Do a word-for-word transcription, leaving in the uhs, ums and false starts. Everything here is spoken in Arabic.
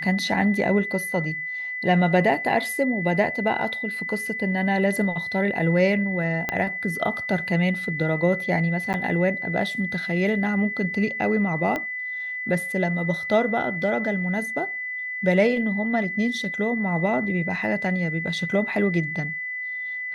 كانش عندي أول القصة دي. لما بدأت أرسم وبدأت بقى أدخل في قصة إن أنا لازم أختار الألوان وأركز أكتر كمان في الدرجات، يعني مثلا ألوان أبقاش متخيلة إنها ممكن تليق قوي مع بعض، بس لما بختار بقى الدرجة المناسبة بلاقي إن هما الاتنين شكلهم مع بعض بيبقى حاجة تانية، بيبقى شكلهم حلو جدا.